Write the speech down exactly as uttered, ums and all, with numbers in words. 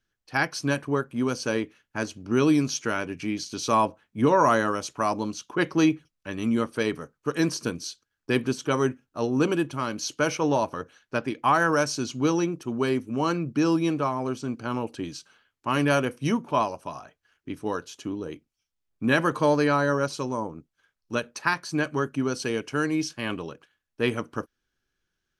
Tax Network U S A has brilliant strategies to solve your I R S problems quickly and in your favor. For instance, they've discovered a limited-time special offer that the I R S is willing to waive one billion dollars in penalties. Find out if you qualify before it's too late. Never call the I R S alone. Let Tax Network U S A attorneys handle it. They have